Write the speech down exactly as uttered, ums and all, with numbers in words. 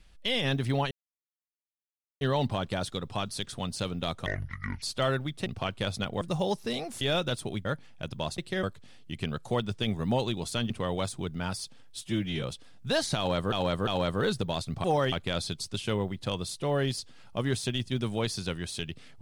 And if you want your own podcast, go to pod six one seven dot com. Started, we take podcast network, the whole thing. Yeah, that's what we are at the Boston Care. You can record the thing remotely. We'll send you to our Westwood, Mass studios. This, however, however, however, is the Boston Podcast. It's the show where we tell the stories of your city through the voices of your city.